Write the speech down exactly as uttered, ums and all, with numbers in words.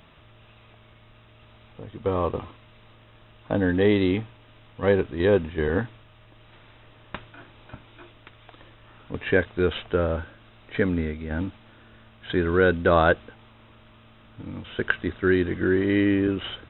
like about one hundred eighty right at the edge there. We'll check this uh, chimney again. See the red dot, sixty-three degrees.